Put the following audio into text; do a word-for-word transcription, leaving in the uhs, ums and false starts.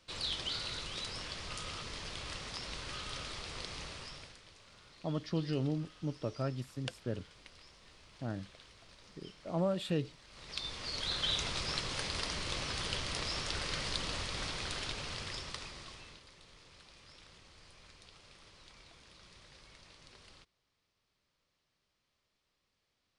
Ama çocuğumu mutlaka gitsin isterim. Yani e, ama şey